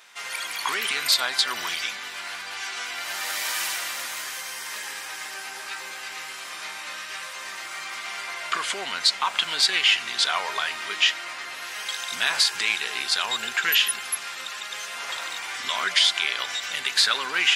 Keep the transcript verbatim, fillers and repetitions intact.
Great insights are waiting. Performance optimization is our language. Mass data is our nutrition. Large scale and acceleration